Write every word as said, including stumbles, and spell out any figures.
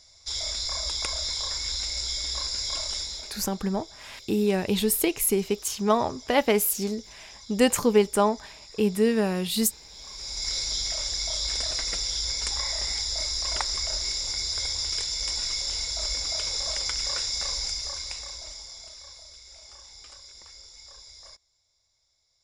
Tout simplement. Et, euh, et je sais que c'est effectivement pas facile de trouver le temps et de euh, juste